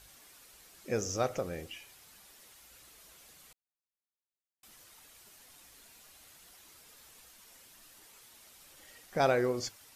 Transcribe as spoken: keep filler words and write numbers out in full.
Exatamente. Cara, eu,